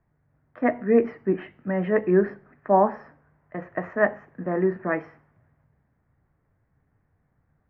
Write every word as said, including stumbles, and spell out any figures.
Cap rates, which measure yields, fall as assets values rise.